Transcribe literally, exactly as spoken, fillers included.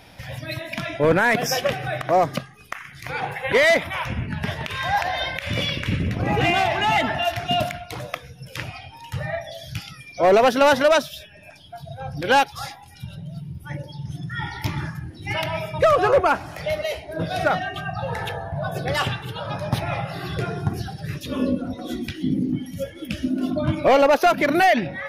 Oh, nice. Oh. Okay. Oh, labas, labas, labas. Relax. Go, jago ba? Stop. Oh, labas oh, Kirnel.